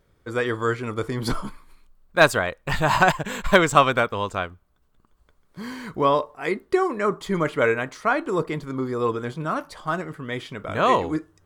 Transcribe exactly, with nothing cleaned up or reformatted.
Is that your version of the theme song? That's right. I was humming that the whole time. Well, I don't know too much about it, and I tried to look into the movie a little bit. There's not a ton of information about no. it. it was,